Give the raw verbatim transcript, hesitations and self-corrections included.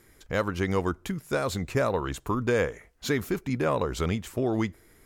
averaging over two thousand calories per day. Save fifty dollars on each four-week